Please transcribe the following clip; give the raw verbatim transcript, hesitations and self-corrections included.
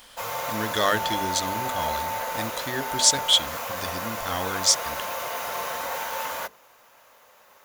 in regard to his own calling and clear perception of the hidden powers and